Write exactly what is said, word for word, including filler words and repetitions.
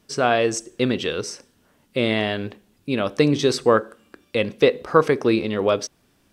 sized images, and you know, things just work and fit perfectly in your website.